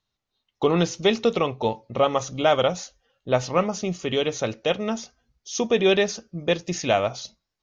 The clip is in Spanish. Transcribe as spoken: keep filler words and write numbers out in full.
Con un esbelto tronco, ramas glabras, las ramas inferiores alternas, superiores verticiladas.